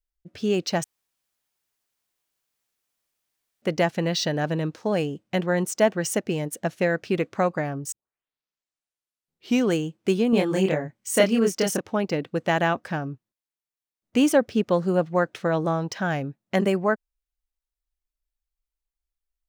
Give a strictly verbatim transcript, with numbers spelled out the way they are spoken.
P H S the definition of an employee and were instead recipients of therapeutic programs. Hewley, the union leader, said he was disappointed with that outcome. These are people who have worked for a long time, and they work